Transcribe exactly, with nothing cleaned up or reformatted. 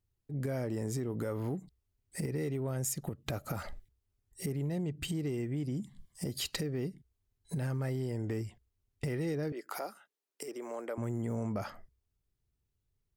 Ggaali enzirugavu era eri wansi ku ttaka. Erina emipiira ebiri, ekitebe n'amayembe era erabika eri munda mu nnyumba.